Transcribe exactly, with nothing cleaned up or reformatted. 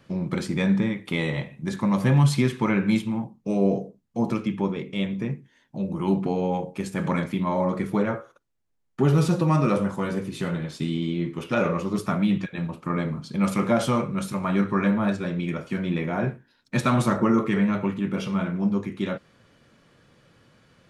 un presidente que desconocemos si es por él mismo o otro tipo de ente, un grupo que esté por encima o lo que fuera, pues no está tomando las mejores decisiones y pues claro, nosotros también tenemos problemas. En nuestro caso, nuestro mayor problema es la inmigración ilegal. Estamos de acuerdo que venga cualquier persona del mundo que quiera